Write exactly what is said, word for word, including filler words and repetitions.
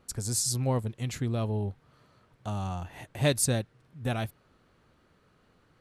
because this is more of an entry level uh, headset that I